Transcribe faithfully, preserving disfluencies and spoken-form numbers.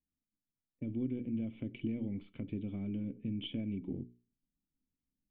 Er wurde in der Verklärungskathedrale in Tschernigow.